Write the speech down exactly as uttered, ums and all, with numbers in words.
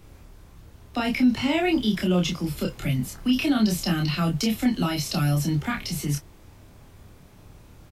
By comparing ecological footprints, we can understand how different lifestyles and practices